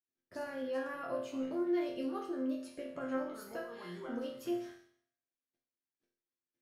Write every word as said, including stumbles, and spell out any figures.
Я очень умная, и можно мне теперь, пожалуйста, выйти?